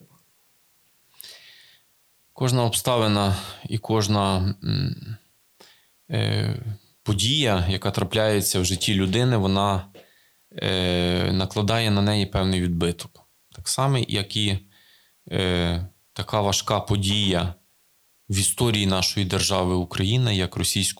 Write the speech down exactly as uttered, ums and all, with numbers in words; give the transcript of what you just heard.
Кожна обставина і кожна е, подія, яка трапляється в житті людини, вона е, накладає на неї певний відбиток. Так само, як і е, така важка подія в історії нашої держави Україна, як російсько